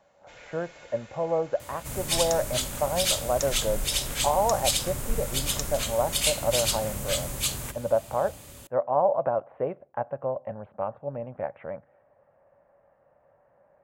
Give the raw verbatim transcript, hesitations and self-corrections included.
shirts and polos, activewear, and fine leather goods, all at fifty to eighty percent less than other high-end brands. And the best part? They're all about safe, ethical, and responsible manufacturing.